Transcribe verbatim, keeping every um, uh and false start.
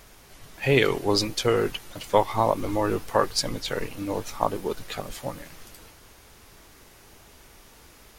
Hale was interred at Valhalla Memorial Park Cemetery in North Hollywood, California.